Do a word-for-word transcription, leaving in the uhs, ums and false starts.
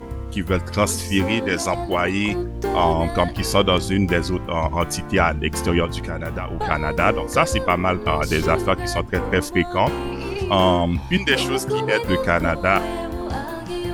qui veulent transférer des employés euh, comme qui sont dans une des autres euh, entités à l'extérieur du Canada au Canada. Donc ça, c'est pas mal euh, des affaires qui sont très, très fréquentes. Euh, une des choses qui aide le Canada